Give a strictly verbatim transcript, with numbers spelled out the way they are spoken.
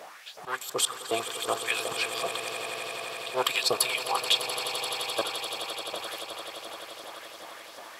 For something, not because of it. You want to get something you want.